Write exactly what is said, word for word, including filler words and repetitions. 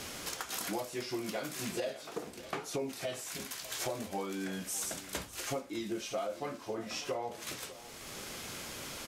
Du hast hier schon ein ganzes Set zum Testen von Holz, von Edelstahl, von Kunststoff.